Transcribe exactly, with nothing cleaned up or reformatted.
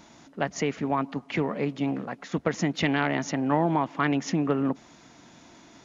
let's say if you want to cure aging like super centenarians and normal, finding single